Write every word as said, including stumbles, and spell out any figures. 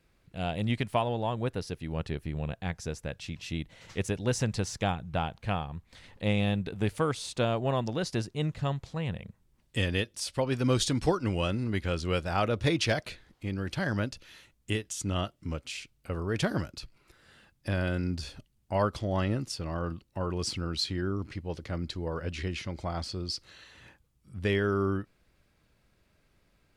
Uh, and you can follow along with us if you want to, if you want to access that cheat sheet. It's at listen to scott dot com. And the first uh, one on the list is income planning. And it's probably the most important one because without a paycheck in retirement, it's not much of a retirement. And our clients and our, our listeners here, people that come to our educational classes, they're